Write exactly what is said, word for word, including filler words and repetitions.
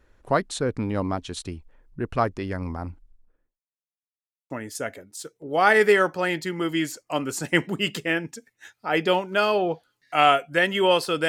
"Quite certain, your majesty," replied the young man. twenty seconds. Why they are playing two movies on the same weekend, I don't know. Uh, then you also then